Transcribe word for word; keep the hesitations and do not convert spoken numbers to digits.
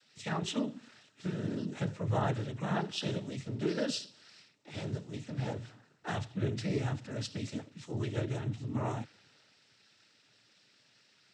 Council who have provided a grant so that we can do this and that we can have afternoon tea after our speaker before we go down to the marae.